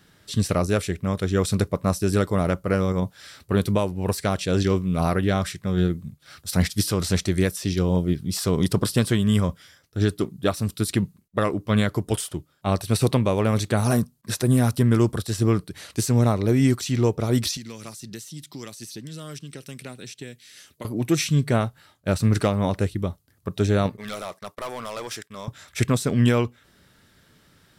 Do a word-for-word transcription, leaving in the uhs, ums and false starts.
srazy a všechno, takže já už jsem tak patnáct jezdil jako na repre, jo. Pro mě to byla obrovská čest, že jo, národě a všechno, že dostaneš, víš co, dostaneš ty věci, že jo, víš co, je to prostě něco jiného. Takže to, já jsem to vždycky bral úplně jako poctu. Ale teď jsme se o tom bavili a on říká, hele, stejně já tě miluji, prostě jsi byl, ty, ty jsi mohl hrát levý křídlo, pravý křídlo, hrál si desítku, hrál si střední záložníka tenkrát ještě, pak útočníka. A já jsem mu říkal, no a to je chyba, protože já uměl hrát napravo, nalevo, všechno, všechno jsem uměl